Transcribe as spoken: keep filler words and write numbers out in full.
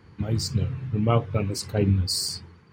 Meissner remarked on his kindness.